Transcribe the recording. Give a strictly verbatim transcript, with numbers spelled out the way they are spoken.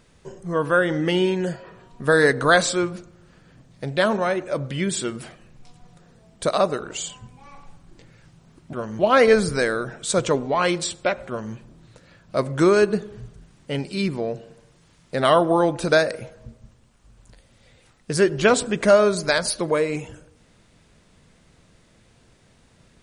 who are very mean, very aggressive, and downright abusive to others. Why is there such a wide spectrum of good and evil in our world today? Is it just because that's the way